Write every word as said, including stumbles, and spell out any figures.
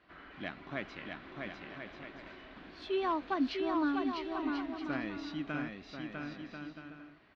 两块钱，两块钱。需要换车吗？在西单，西单，西单。